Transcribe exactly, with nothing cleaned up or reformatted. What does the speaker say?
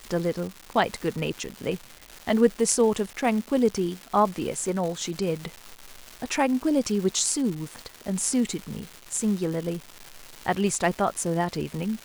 laughed a little, quite good-naturedly, and with the sort of tranquillity obvious in all she did. A tranquillity which soothed and suited me singularly. At least I thought so that evening,